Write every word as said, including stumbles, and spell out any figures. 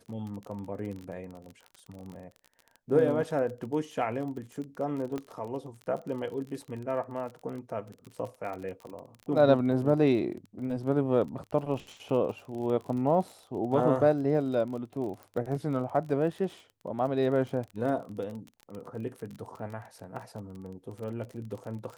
اسمهم مكمبرين باين ولا مش عارف اسمهم ايه. دول يا مم. باشا تبوش عليهم بالشوت جن، دول تخلصوا في قبل ما يقول بسم الله الرحمن الرحيم تكون انت مصفي عليه خلاص. لا انا بالنسبه لي بالنسبه لي ب- بختار رشاش وقناص وباخد اه بقى اللي هي المولوتوف، بحيث ان لو حد باشش وقام عامل ايه يا باشا. لا ب... خليك في الدخان احسن احسن من المولوتوف. يقول لك ليه الدخان الدخان